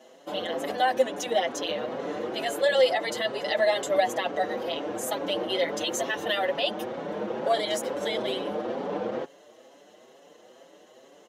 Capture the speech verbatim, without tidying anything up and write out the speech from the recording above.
And I was like, I'm not going to do that to you. Because literally every time we've ever gone to a rest stop, Burger King, something either takes a half an hour to make, or they just completely